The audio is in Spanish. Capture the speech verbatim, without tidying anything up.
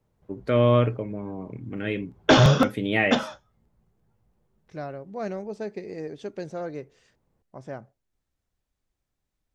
productor, como, bueno, hay infinidades. Claro. Bueno, vos sabés que eh, yo pensaba que, o sea,